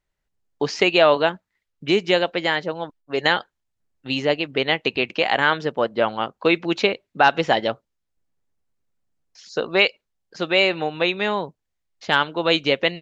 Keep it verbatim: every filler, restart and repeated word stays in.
उससे क्या होगा, जिस जगह पे जाना चाहूंगा बिना वीजा के बिना टिकट के आराम से पहुंच जाऊंगा, कोई पूछे वापस आ जाओ। सुबह सुबह मुंबई में हो, शाम को भाई जापान